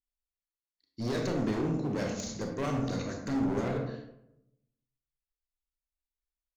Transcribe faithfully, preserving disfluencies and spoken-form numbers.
Hi ha també un cobert de planta rectangular